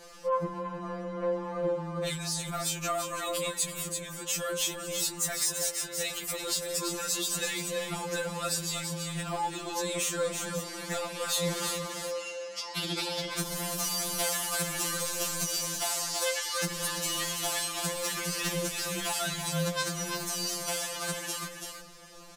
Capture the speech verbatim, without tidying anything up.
Hey, this is Pastor John Ray, King two of the Church in Houston, Texas. Thank you for listening to this message today. I hope that it blesses you and all the ones that you share with. God bless you.